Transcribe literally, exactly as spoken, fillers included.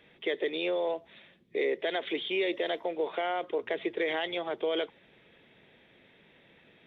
que ha tenido eh, tan afligida y tan acongojada por casi tres años a toda la